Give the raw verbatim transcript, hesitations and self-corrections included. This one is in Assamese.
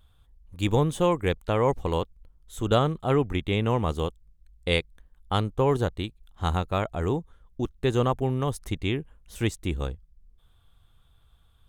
গিবনছৰ গ্ৰেপ্তাৰৰ ফলত চুদান আৰু ব্ৰিটেইনৰ মাজত এক আন্তৰ্জাতিক হাহাকাৰ আৰু উত্তেজনাপূৰ্ণ স্থিতিৰ সৃষ্টি হয়।